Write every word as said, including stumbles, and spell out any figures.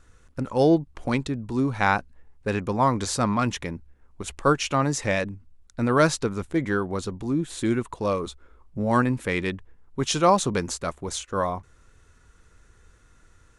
An old pointed blue hat that had belonged to some Munchkin was perched on his head, and the rest of the figure was a blue suit of clothes, worn and faded, which had also been stuffed with straw.